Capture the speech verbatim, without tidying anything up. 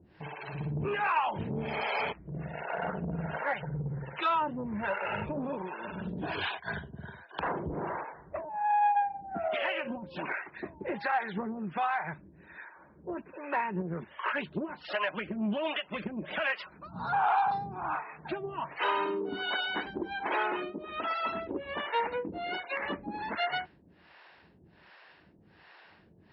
No! God in heaven. Its eyes were on fire. What manner of creature? And if we can wound it, we can kill it. Come on.